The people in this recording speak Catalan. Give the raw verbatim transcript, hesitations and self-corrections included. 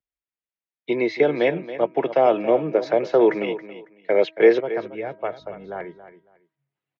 Inicialment va portar el nom de Sant Sadurní, que després va canviar per Sant Hilari.